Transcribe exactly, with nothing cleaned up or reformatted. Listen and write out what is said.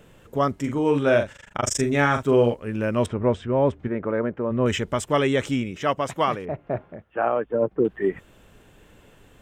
quanti gol ha segnato il nostro prossimo ospite. In collegamento con noi c'è Pasquale Iachini. Ciao Pasquale. Ciao, ciao a tutti.